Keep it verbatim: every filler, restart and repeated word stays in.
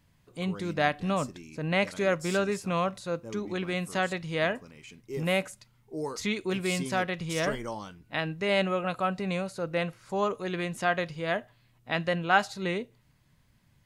into that node. So next we are below this node, so two will be inserted here. Next three will be inserted here, and then we're gonna continue. So then four will be inserted here, and then lastly